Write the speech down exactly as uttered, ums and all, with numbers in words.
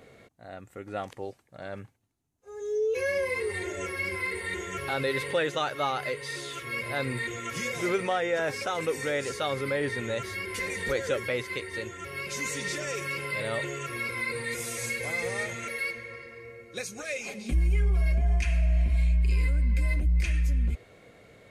um, for example, um, and it just plays like that. It's and with my uh, sound upgrade, it sounds amazing. This wakes up bass kicks in, you know. Let's rage.